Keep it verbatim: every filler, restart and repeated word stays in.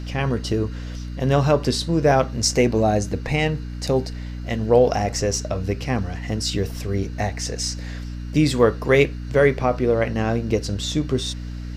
camera to, and they'll help to smooth out and stabilize the pan, tilt, and roll axis of the camera, hence your three axis. These work great, very popular right now. You can get some super